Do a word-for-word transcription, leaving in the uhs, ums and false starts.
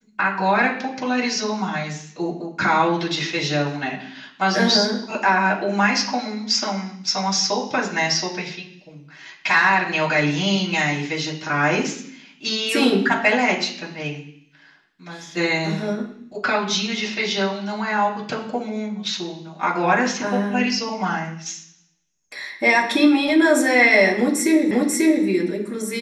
Agora popularizou mais o, o caldo de feijão, né? Mas os- Aham. a- o mais comum são, são as sopas, né? Sopa, enfim, com carne ou galinha e vegetais. E o Sim. capelete também. Mas é, Aham. o caldinho de feijão não é algo tão comum no sul, não. Agora se Ah. popularizou mais. É, aqui em Minas é muito, ser- muito servido. Inclusive,